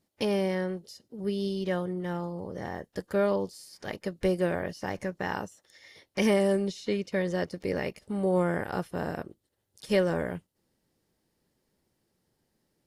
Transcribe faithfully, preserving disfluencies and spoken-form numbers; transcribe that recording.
and we don't know that the girl's like a bigger psychopath, and she turns out to be like more of a killer.